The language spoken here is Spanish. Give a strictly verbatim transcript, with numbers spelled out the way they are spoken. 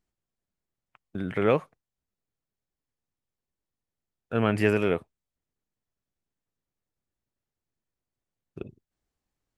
El reloj, las manecillas del reloj.